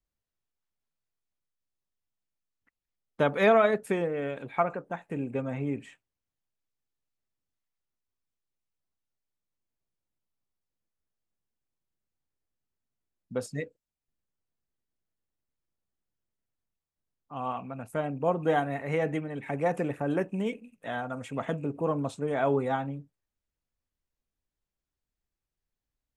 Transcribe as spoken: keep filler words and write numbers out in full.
طب ايه رأيك في الحركة بتاعت الجماهير؟ بس هي- اه ما انا فاهم برضه، يعني هي دي من الحاجات اللي خلتني، يعني انا مش بحب الكرة المصرية قوي يعني.